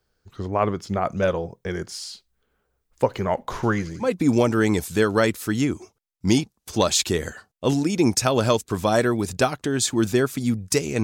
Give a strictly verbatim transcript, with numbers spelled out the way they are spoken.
because a lot of it's not metal and it's fucking all crazy. Might be wondering if they're right for you. Meet PlushCare, a leading telehealth provider with doctors who are there for you day and